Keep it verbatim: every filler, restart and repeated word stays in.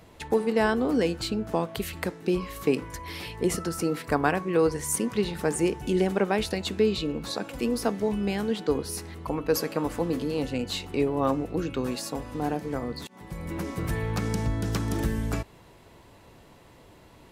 polvilhar no leite em pó, que fica perfeito. Esse docinho fica maravilhoso, é simples de fazer e lembra bastante beijinho, só que tem um sabor menos doce. Como a pessoa que é uma formiguinha, gente, eu amo os dois, são maravilhosos.